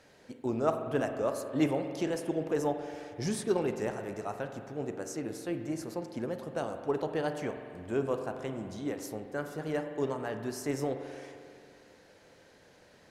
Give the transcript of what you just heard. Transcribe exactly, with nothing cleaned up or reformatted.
Au nord de la Corse, les vents qui resteront présents jusque dans les terres avec des rafales qui pourront dépasser le seuil des soixante kilomètres par heure. Pour les températures de votre après-midi, elles sont inférieures au normal de saison.